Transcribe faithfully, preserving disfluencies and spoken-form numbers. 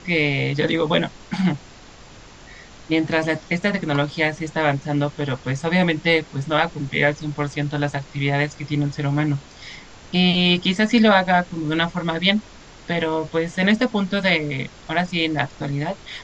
que yo digo, bueno, mientras la- esta tecnología sí está avanzando, pero pues obviamente pues no va a cumplir al cien por ciento las actividades que tiene un ser humano. Y quizás sí lo haga como de una forma bien, pero pues en este punto de, ahora sí, en la actualidad,